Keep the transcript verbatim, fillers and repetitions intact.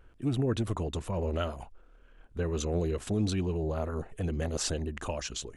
It was more difficult to follow now. There was only a flimsy little ladder, and the men ascended cautiously.